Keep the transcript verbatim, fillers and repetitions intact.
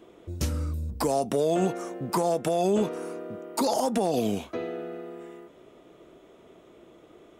Gobble, gobble, gobble.